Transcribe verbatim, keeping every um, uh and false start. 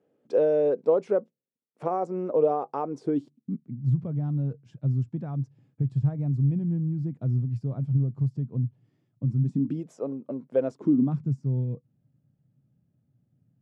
äh, Deutschrap-Phasen oder abends höre ich super gerne, also später abends höre ich total gerne so Minimal Music, also wirklich so einfach nur Akustik und, und so ein bisschen Beats und, und wenn das cool gemacht ist, so